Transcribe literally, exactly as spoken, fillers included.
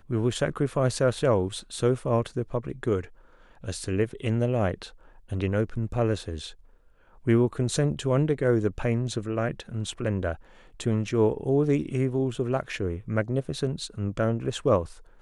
We will sacrifice ourselves so far to the public good as to live in the light and in open palaces. We will consent to undergo the pains of light and splendour, to endure all the evils of luxury, magnificence, and boundless wealth,